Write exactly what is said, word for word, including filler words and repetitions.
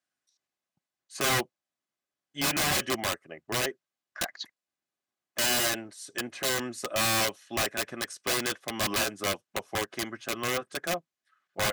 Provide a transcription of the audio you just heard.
So, you know I do marketing, right? Correct. And in terms of, like, I can explain it from a lens of before Cambridge Analytica or